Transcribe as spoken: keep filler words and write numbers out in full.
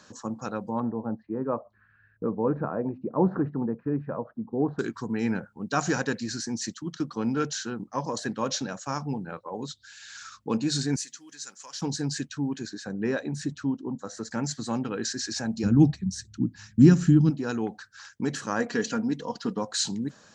von Paderborn, Lorenz Jäger, wollte eigentlich die Ausrichtung der Kirche auf die große Ökumene. Und dafür hat er dieses Institut gegründet, auch aus den deutschen Erfahrungen heraus. Und dieses Institut ist ein Forschungsinstitut, es ist ein Lehrinstitut und was das ganz Besondere ist, es ist ein Dialoginstitut. Wir führen Dialog mit Freikirchlern, mit Orthodoxen, mit